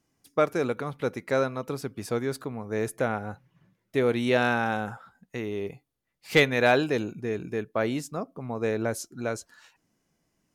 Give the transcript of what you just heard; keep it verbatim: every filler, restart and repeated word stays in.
parte de lo que hemos platicado en otros episodios, como de esta teoría eh, general del, del, del país, ¿no? Como de las, las